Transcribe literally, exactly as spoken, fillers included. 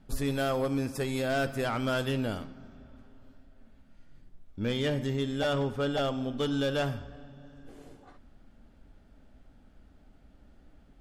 ومن سيئات أعمالنا من يهده الله فلا مضل له